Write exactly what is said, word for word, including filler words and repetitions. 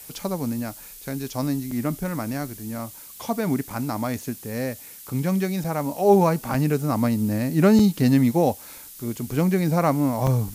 쳐다보느냐. 제가 이제 저는 이제 이런 표현을 많이 하거든요. 컵에 물이 반 남아 있을 때 긍정적인 사람은 어우, 아이 반이라도 남아 있네, 이런 개념이고, 그 좀 부정적인 사람은 어우,